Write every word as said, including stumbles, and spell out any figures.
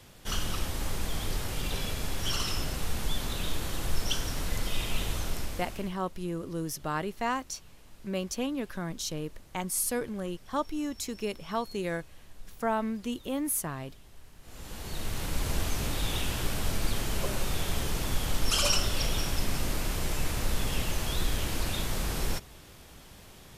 That can help you lose body fat, maintain your current shape, and certainly help you to get healthier from the inside.